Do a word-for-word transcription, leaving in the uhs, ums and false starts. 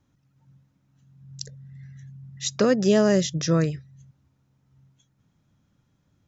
что делаешь джой